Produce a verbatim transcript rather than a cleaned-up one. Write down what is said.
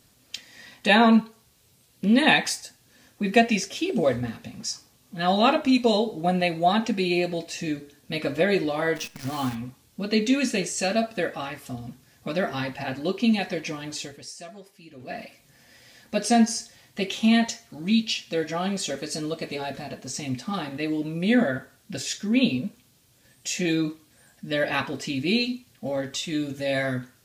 Down next, we've got these keyboard mappings. Now, a lot of people, when they want to be able to make a very large drawing, what they do is they set up their iPhone or their iPad looking at their drawing surface several feet away. But since they can't reach their drawing surface and look at the iPad at the same time, they will mirror the screen to their Apple T V or to their